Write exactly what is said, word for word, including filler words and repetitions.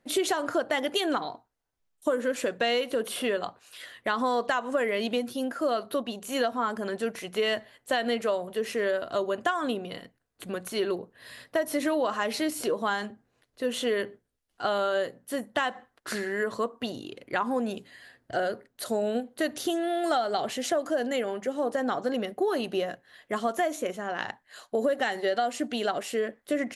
去上课带个电脑或者说水杯就去了，然后大部分人一边听课做笔记的话，可能就直接在那种就是呃文档里面怎么记录。但其实我还是喜欢就是呃自带纸和笔，然后你呃从就听了老师授课的内容之后，在脑子里面过一遍，然后再写下来，我会感觉到是比老师就是